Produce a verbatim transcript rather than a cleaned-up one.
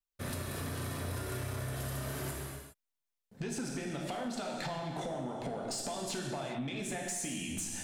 This has been the Farms dot com Corn Report, sponsored by Maizex Seeds.